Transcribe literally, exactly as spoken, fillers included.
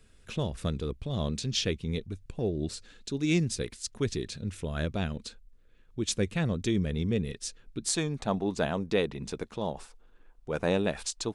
cloth under the plant and shaking it with poles till the insects quit it and fly about, which they cannot do many minutes, but soon tumble down dead into the cloth, where they are left till